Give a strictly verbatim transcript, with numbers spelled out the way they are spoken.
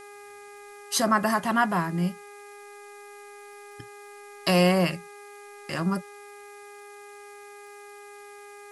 chamada Ratanabá, né? É, é uma